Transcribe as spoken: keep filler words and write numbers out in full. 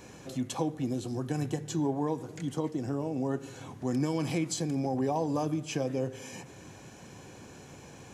Utopianism. We're going to get to a world, utopia in her own word, where no one hates anymore. We all love each other.